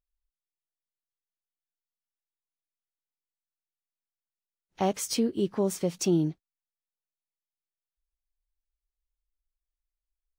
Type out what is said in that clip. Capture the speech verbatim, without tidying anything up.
x two equals fifteen.